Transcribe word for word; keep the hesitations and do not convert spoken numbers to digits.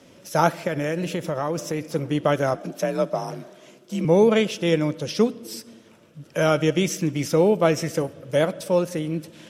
Sache eine ähnliche Voraussetzung wie bei der Appenzeller Bahn. Die Moore stehen unter Schutz. Wir wissen wieso, weil sie so wertvoll sind.